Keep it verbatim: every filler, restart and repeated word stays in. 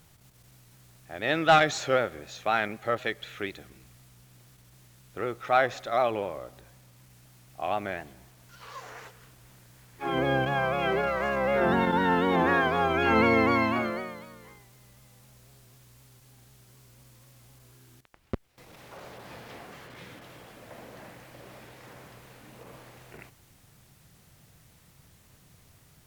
and in thy service find perfect freedom. Through Christ our Lord. Amen.